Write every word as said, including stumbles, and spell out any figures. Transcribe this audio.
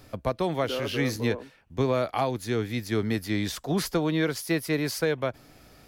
Потом в вашей да, жизни да, было аудио, видео, медиа искусство в университете Рисеба.